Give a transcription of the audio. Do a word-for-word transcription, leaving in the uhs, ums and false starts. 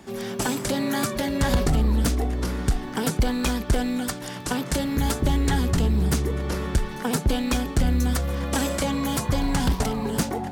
I cannot, cannot, cannot. I cannot, cannot. I cannot, cannot, cannot. I cannot, cannot. I cannot, cannot, cannot.